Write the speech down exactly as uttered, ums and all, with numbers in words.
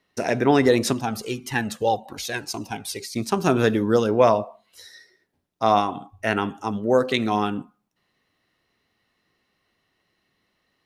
I've been only getting sometimes eight, ten, twelve percent, sometimes sixteen. Sometimes I do really well. Um, and I'm, I'm working on